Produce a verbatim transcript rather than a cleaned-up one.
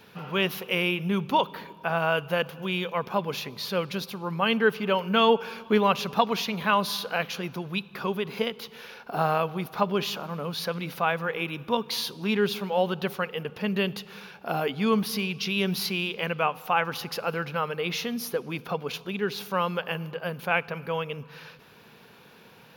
with a new book uh, that we are publishing. So just a reminder, if you don't know, we launched a publishing house actually the week COVID hit. Uh, we've published, I don't know, seventy-five or eighty books, leaders from all the different independent uh, U M C, G M C, and about five or six other denominations that we've published leaders from. And in fact, I'm going in